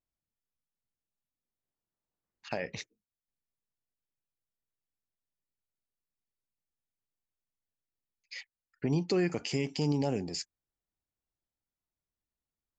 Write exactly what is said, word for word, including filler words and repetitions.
はい。国というか経験になるんです。